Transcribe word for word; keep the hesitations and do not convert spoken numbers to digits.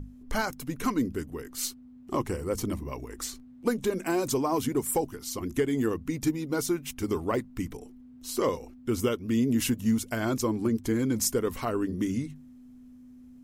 Path to becoming bigwigs. Okay, that's enough about wigs. LinkedIn Ads allows you to focus on getting your B two B message to the right people. So, does that mean you should use ads on LinkedIn instead of hiring me?